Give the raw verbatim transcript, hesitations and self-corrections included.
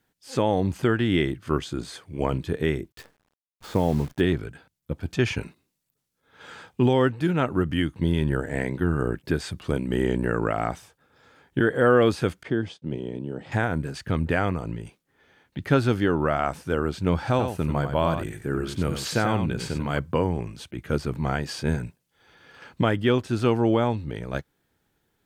Psalm thirty-eight, verses one to eight. Psalm of David, a petition. Lord, do not rebuke me in your anger or discipline me in your wrath. Your arrows have pierced me, and your hand has come down on me. Because of your wrath, there is no health, health in, in my, my body. body. There, there is, is no soundness, soundness in my bones because of my sin. My guilt has overwhelmed me like